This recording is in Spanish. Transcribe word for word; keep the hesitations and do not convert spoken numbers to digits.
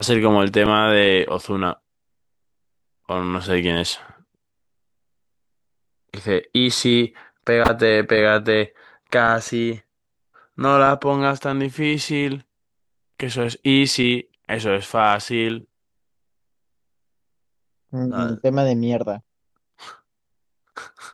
a ser como el tema de Ozuna, o no sé quién es. Dice, easy, pégate, pégate, casi, no la pongas tan difícil, que eso es easy, eso es fácil. Un Ah, tema de mierda.